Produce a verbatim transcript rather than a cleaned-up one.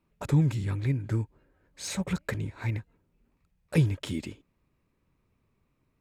ꯑꯗꯣꯝꯒꯤ ꯌꯥꯡꯂꯦꯟ ꯑꯗꯨ ꯁꯣꯛꯂꯛꯀꯅꯤ ꯍꯥꯏꯅ ꯑꯩꯅ ꯀꯤꯔꯤ꯫